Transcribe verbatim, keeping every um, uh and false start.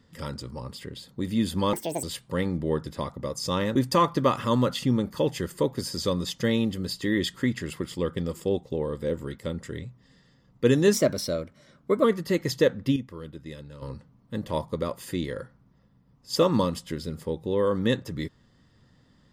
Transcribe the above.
kinds of monsters. We've used monsters as a springboard to talk about science. We've talked about how much human culture focuses on the strange and mysterious creatures which lurk in the folklore of every country. But in this episode, we're going to take a step deeper into the unknown and talk about fear. Some monsters in folklore are meant to be.